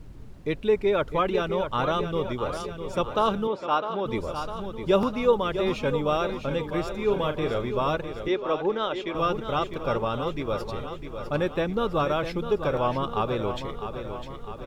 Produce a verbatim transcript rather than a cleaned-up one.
એટલે કે અઠવાડિયાનો આરામનો દિવસ, સપ્તાહનો સાતમો દિવસ. યહૂદીઓ માટે શનિવાર અને ખ્રિસ્તીઓ માટે રવિવાર એ પ્રભુના આશીર્વાદ પ્રાપ્ત કરવાનો દિવસ છે અને તેમના દ્વારા શુદ્ધ કરવામાં આવેલો છે.